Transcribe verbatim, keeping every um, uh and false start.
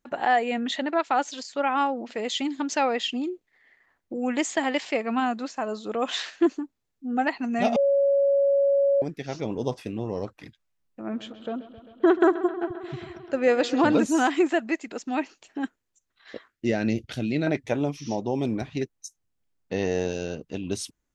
بقى يعني مش هنبقى في عصر السرعة وفي عشرين خمسة وعشرين، ولسه هلف يا جماعة ادوس على الزرار. امال احنا بنعمل لا، ايه؟ وانت خارجه من الاوضه في النور وراك كده. تمام، شكرا. طب يا باشمهندس، انا بس عايزة البيت يبقى سمارت. يعني خلينا نتكلم في الموضوع من ناحيه آه السمارت